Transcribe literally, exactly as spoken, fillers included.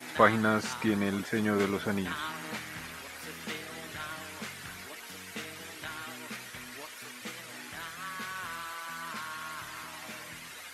páginas tiene El Señor de los Anillos?